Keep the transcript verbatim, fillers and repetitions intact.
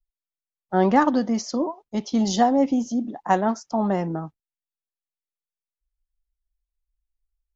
Un garde des sceaux est-il jamais visible à l'instant même?